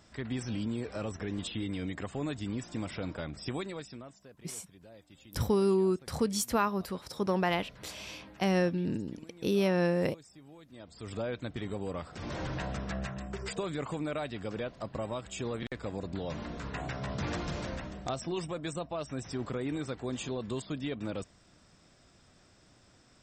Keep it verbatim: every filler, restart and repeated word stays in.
Без линии разграничения. У микрофона Денис Тимошенко. Сегодня восемнадцатое апреля, среда, и в течение... Trop, trop d'histoire autour, trop d'emballage. Euh, et euh... Сегодня обсуждают на переговорах. Что в Верховной Раде говорят о правах человека в ОРДЛО? А служба безопасности Украины закончила досудебное расследование.